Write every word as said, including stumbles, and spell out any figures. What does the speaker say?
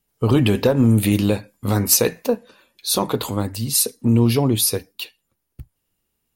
Rue de Dameville, vingt-sept, cent quatre-vingt-dix Nogent-le-Sec